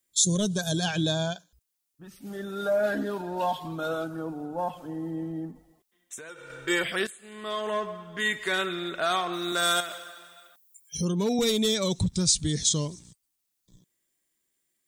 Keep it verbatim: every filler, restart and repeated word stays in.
suuradda Al-A'laa. بسم الله الرحمن الرحيم سبح اسم ربك الأعلى حرمو ويني أو كتسبيح صو